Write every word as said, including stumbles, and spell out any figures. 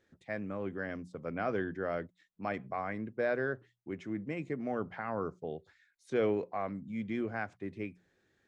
ten milligrams of another drug might bind better, which would make it more powerful. So um, you do have to take